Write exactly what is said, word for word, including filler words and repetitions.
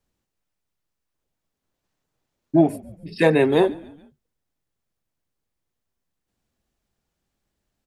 Bu bir sene mi?